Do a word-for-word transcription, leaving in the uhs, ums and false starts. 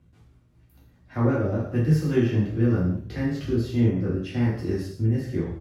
However, the disillusioned villain tends to assume that the chance is minuscule.